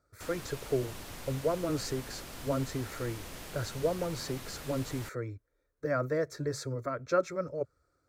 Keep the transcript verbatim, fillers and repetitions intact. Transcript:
free to call on one one six, one two three. That's one one six, one two three. They are there to listen without judgment or